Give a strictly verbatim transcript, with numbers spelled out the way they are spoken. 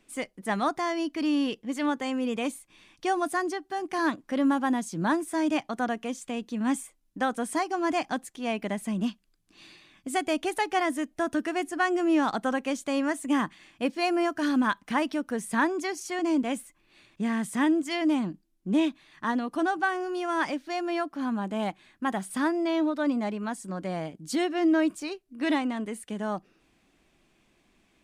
ザ・モーターウィークリー藤本エミリです。今日もさんじゅっぷんかん車話満載でお届けしていきます。どうぞ最後までお付き合いくださいね。さて、今朝からずっと特別番組をお届けしていますが、 エフエム 横浜開局さんじゅっしゅうねんです。いやさんじゅうねんね、あのこの番組は エフエム 横浜でまださんねんほどになりますのでじゅうぶんのいちぐらいなんですけど、